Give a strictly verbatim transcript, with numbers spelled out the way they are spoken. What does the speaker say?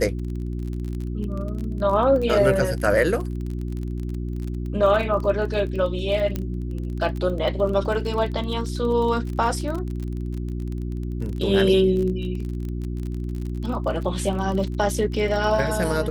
viste? No, que... ¿No, ¿no alcanzaste a verlo? No, yo me acuerdo que lo vi en Cartoon Network. Me acuerdo que igual tenían su espacio. Y... no me acuerdo cómo se llamaba el espacio que daba. ¿Cómo se llamaba